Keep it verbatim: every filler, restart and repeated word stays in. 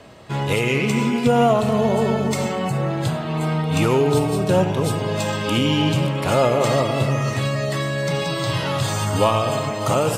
映画のようだといいか若